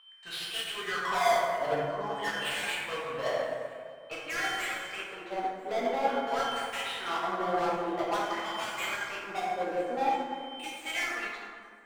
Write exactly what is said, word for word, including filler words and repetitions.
to schedule your call and improve your cash flow today. If you're a real estate agent, lender, or professional in the line that wants to help out real estate investor business, consider reaching